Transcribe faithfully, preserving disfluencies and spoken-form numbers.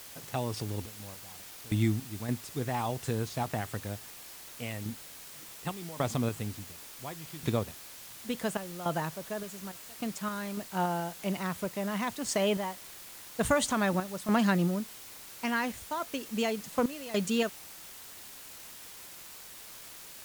Tell us a little bit more about it. So you, you went with Al to South Africa, and tell me more about some of the things you did. Why did you choose to go there? Because I love Africa. This is my second time uh, in Africa, and I have to say that the first time I went was for my honeymoon, and I thought the, the for me the idea of